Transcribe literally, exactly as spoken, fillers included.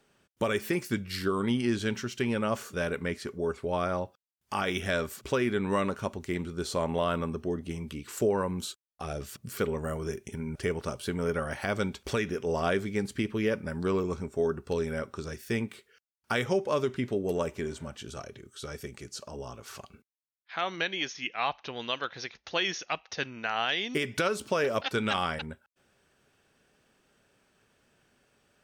But I think the journey is interesting enough that it makes it worthwhile. I have played and run a couple games of this online on the Board Game Geek forums. I've fiddled around with it in Tabletop Simulator. I haven't played it live against people yet, and I'm really looking forward to pulling it out because I think, I hope other people will like it as much as I do because I think it's a lot of fun. How many is the optimal number? Because it plays up to nine? It does play up to nine.